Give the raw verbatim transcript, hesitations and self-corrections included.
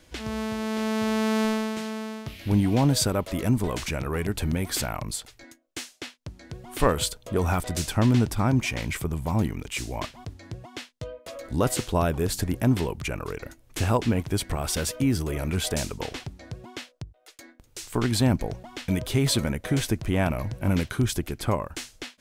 When you want to set up the envelope generator to make sounds, first, you'll have to determine the time change for the volume that you want. Let's apply this to the envelope generator to help make this process easily understandable. For example, in the case of an acoustic piano and an acoustic guitar,